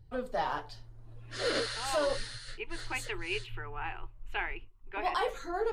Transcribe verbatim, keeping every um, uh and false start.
of that. Oh, so it was quite the rage for a while. Sorry, go well, ahead. Well, I've heard